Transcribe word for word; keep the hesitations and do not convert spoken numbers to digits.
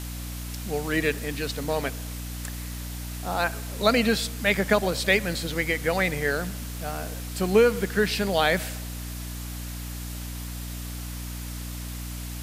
We'll read it in just a moment. Uh, let me just make a couple of statements as we get going here. Uh, to live the Christian life